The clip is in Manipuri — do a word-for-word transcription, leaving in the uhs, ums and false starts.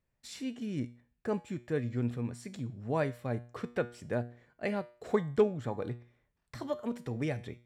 ꯁꯤꯒꯤ ꯀꯝꯄ꯭ꯌꯨꯇꯔ ꯌꯣꯟꯐꯝ ꯑꯁꯤꯒꯤ ꯋꯥꯏ-ꯐꯥꯏ ꯈꯨꯇꯞꯁꯤꯗ ꯑꯩꯍꯥꯛ ꯈꯣꯏꯗꯧ ꯁꯥꯎꯒꯠꯂꯤ꯫ ꯊꯕꯛ ꯑꯃꯠꯇ ꯇꯧꯕ ꯌꯥꯗ꯭ꯔꯦ꯫